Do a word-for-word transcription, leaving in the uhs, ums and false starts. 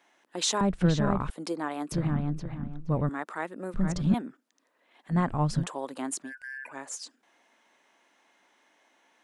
I shied further I shied off and did not answer him. Answer him. What were my private movements private to him? And that also told against me in the quest.